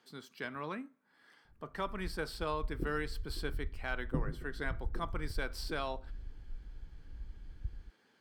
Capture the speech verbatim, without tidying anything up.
business generally, but companies that sell to very specific categories. For example, companies that sell